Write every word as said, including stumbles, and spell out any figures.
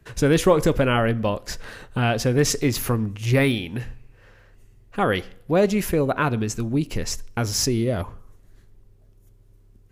So this rocked up in our inbox. Uh, so this is from Jane. Harry, where do you feel that Adam is the weakest as a C E O?